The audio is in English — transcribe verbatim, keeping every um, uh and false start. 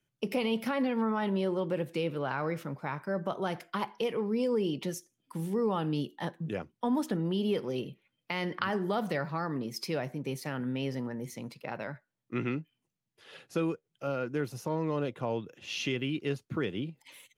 it kind of, it kind of reminded me a little bit of David Lowery from Cracker, but like I, it really just grew on me uh, yeah. almost immediately. And I love their harmonies too. I think they sound amazing when they sing together. Mm-hmm. So uh, there's a song on it called Shitty is Pretty.